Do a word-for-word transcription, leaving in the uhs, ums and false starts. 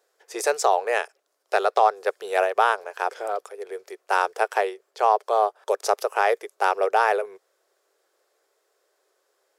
ซีซั่นสองเนี่ยแต่ละตอนจะมีอะไรบ้างนะครับก็อย่าลืมติดตามถ้าใครชอบก็กด ซับสไครบ์ ติดตามเราได้แล้ว